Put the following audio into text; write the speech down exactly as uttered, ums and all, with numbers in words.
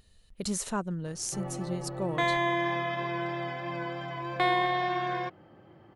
It is fathomless, since it is God.